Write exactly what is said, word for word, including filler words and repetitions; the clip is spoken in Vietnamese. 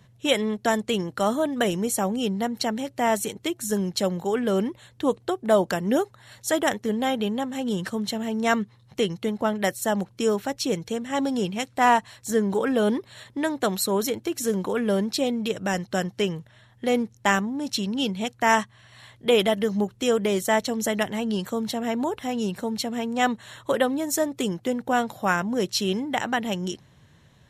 Hiện toàn tỉnh có hơn bảy mươi sáu nghìn năm trăm ha diện tích rừng trồng gỗ lớn thuộc tốp đầu cả nước. Giai đoạn từ nay đến năm hai nghìn không trăm hai mươi lăm, tỉnh Tuyên Quang đặt ra mục tiêu phát triển thêm hai mươi nghìn ha rừng gỗ lớn, nâng tổng số diện tích rừng gỗ lớn trên địa bàn toàn tỉnh lên tám mươi chín nghìn ha. Để đạt được mục tiêu đề ra trong giai đoạn hai nghìn không trăm hai mươi mốt đến hai nghìn không trăm hai mươi lăm, Hội đồng Nhân dân tỉnh Tuyên Quang khóa mười chín đã ban hành nghị